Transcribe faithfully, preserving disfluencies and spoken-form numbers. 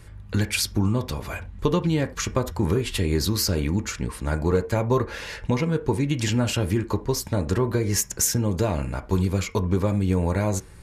lecz wspólnotowe. Podobnie jak w przypadku wejścia Jezusa i uczniów na górę Tabor, możemy powiedzieć, że nasza wielkopostna droga jest synodalna, ponieważ odbywamy ją raz